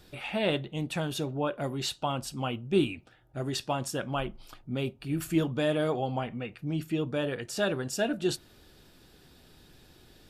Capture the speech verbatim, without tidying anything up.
ahead in terms of what a response might be. A response that might make you feel better or might make me feel better, et cetera. Instead of just